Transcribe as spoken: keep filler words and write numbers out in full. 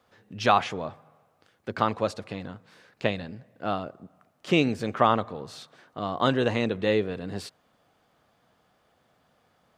Joshua, the conquest of Cana, Canaan, uh, Kings and Chronicles uh, under the hand of David and his